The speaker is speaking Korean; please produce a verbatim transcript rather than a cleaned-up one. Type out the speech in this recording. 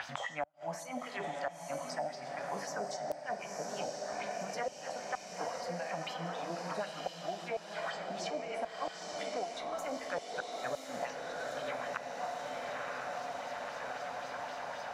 기준형 오 센티미터를 공작된 구성을 제시하고 스스로 진단하게 했더니 문제를 가졌다고 증가형 비율이 공작하고 모두의 이십오 배에서 최대 오십 퍼센트까지